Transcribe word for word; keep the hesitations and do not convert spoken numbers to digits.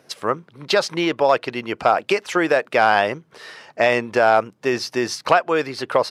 from just nearby Cardinia Park. Get through that game, and um, there's there's Clapworthy's across